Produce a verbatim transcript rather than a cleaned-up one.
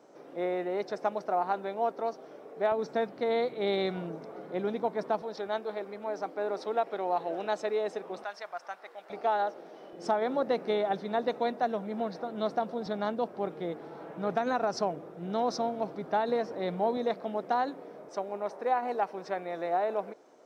Eh, de hecho, estamos trabajando en otros. Vea usted que eh, el único que está funcionando es el mismo de San Pedro Sula, pero bajo una serie de circunstancias bastante complicadas. Sabemos de que al final de cuentas los mismos no están funcionando porque nos dan la razón. No son hospitales eh, móviles como tal, son unos triajes, la funcionalidad de los mismos